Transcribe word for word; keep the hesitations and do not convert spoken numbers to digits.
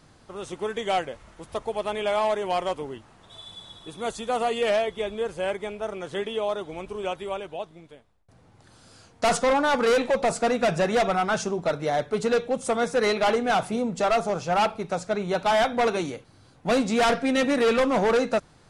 तो security guard है, उस तक को पता नहीं लगा और ये वारदात हो गई। इसमें सीधा सा ये है कि अजमेर शहर के अंदर नशेड़ी और घुमंतरू जाति वाले बहुत घूमते हैं। तस्करों ने अब रेल को तस्करी का जरिया बनाना शुरू कर दिया है। पिछले कुछ समय से रेलगाड़ी में अफीम, चरस और शराब की तस्करी यकायक बढ़ गई है। वहीं जीआरपी ने भी रेलों में हो रही